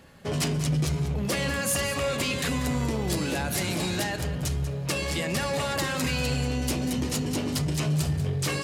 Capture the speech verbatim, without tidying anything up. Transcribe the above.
When I say we'll be cool, I think that you know what I mean.